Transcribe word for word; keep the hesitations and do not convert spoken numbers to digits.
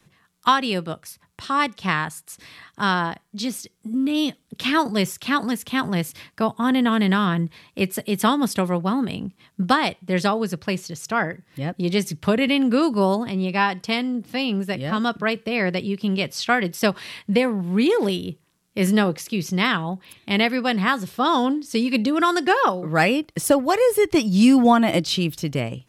audiobooks, podcasts, uh, just name countless, countless, countless, go on and on and on. It's it's almost overwhelming, but there's always a place to start. Yep. You just put it in Google and you got ten things that yep. come up right there that you can get started. So there really is no excuse now, and everyone has a phone, so you could do it on the go. Right? So what is it that you want to achieve today?